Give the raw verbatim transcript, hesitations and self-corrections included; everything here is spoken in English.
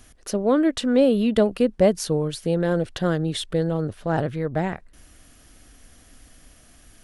It's a wonder to me you don't get bed sores the amount of time you spend on the flat of your back.